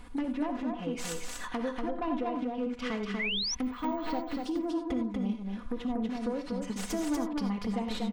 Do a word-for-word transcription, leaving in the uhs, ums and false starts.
My dressing case. I will put my dressing case tidy and polish up the few little things in it which my misfortunes have still left in my possession.